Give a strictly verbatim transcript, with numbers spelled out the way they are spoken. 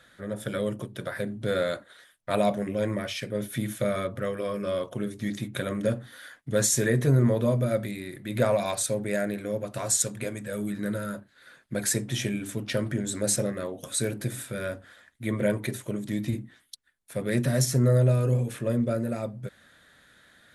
انا في الاول كنت بحب آه، العب اونلاين مع الشباب، فيفا، براولا، كول اوف ديوتي، الكلام ده. بس لقيت ان الموضوع بقى بي... بيجي على اعصابي، يعني اللي هو بتعصب جامد قوي ان انا ما كسبتش الفوت شامبيونز مثلا، او خسرت في آه، جيم رانكد في كول اوف ديوتي. فبقيت احس ان انا لا اروح اوفلاين بقى نلعب